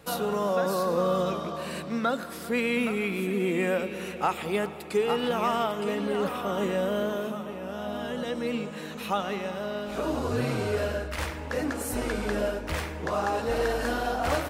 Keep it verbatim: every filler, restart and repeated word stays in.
أسرار مخفية أحيت كل عالم الحياة، عالم الحياة. حورية إنسية وعليها